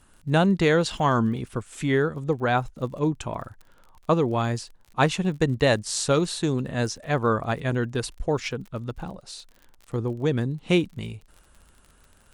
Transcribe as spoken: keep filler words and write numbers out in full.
None dares harm me for fear of the wrath of Otar. Otherwise, I should have been dead so soon as ever I entered this portion of the palace, for the women hate me.